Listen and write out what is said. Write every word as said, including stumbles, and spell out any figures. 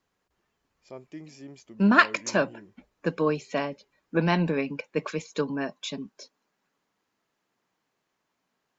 Something seems to be bothering Maktub, him. The boy said, remembering the crystal merchant.